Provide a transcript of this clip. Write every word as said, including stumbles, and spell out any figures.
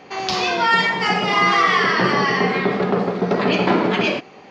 Adit, Adit.